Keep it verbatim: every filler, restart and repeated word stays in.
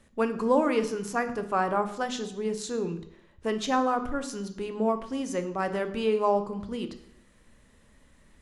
When glorious and sanctified our flesh is reassumed, then shall our persons be more pleasing by their being all complete.